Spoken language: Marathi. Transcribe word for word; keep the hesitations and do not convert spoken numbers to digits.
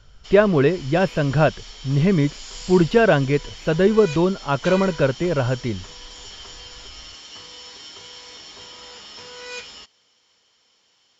त्यामुळे या संघात नेहमीच पुढच्या रांगेत सदैव दोन आक्रमणकर्ते राहतील.